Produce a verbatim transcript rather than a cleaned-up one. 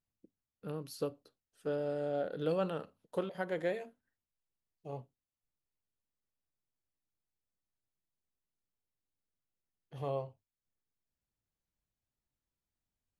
اه بالظبط، فاللي هو انا كل حاجة جاية. اه. اه.